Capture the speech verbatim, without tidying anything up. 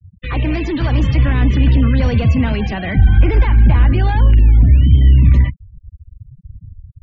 I convinced him to let me stick around so we can really get to know each other. Isn't that fabulous?